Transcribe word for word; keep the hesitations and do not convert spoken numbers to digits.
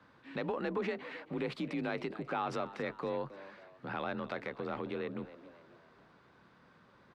Nebo, nebo že bude chtít United ukázat jako, hele, no tak jako zahodil jednu